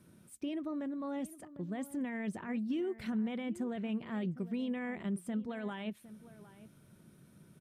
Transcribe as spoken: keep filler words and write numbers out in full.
Sustainable Minimalist listeners, are you committed to living a greener and simpler life?